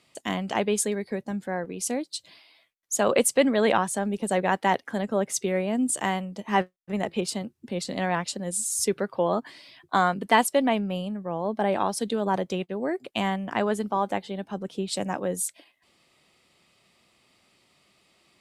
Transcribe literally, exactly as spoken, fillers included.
and I basically recruit them for our research. So it's been really awesome because I've got that clinical experience, and having that patient patient interaction is super cool. Um, but that's been my main role, but I also do a lot of data work, and I was involved actually in a publication that was